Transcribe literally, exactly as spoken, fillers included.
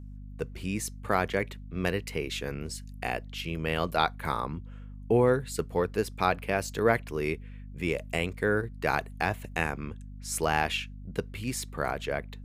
the Peace Project Meditations at gmail dot com, or support this podcast directly via anchor dot f m slash the Peace Project.